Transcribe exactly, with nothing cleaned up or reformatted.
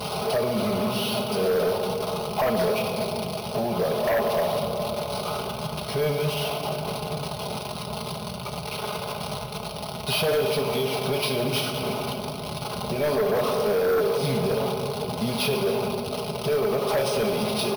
tarım ürünümüz e, pancar, buğday, arpa. Köyümüz dışarıya çok bir göç vermiş. Genel olarak e, ilde, ilçede, genel olarak Kayseri ilçe